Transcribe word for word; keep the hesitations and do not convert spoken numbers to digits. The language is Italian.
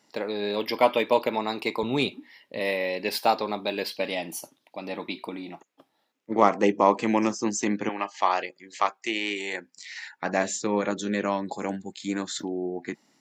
Tra, eh, ho giocato ai Pokémon anche con Wii eh, ed è stata una bella esperienza quando ero piccolino. Guarda, i Pokémon sono sempre un affare, infatti adesso ragionerò ancora un pochino su che